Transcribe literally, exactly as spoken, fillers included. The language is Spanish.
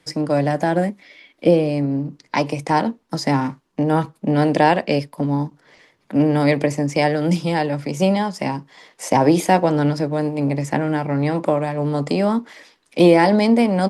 cinco de la tarde, eh, hay que estar, o sea, no, no entrar es como no ir presencial un día a la oficina, o sea, se avisa cuando no se puede ingresar a una reunión por algún motivo. Idealmente no